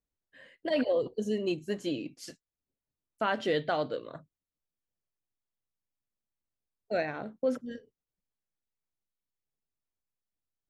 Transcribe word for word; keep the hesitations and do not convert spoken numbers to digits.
那有就是你自己知发觉到的吗？对啊，或是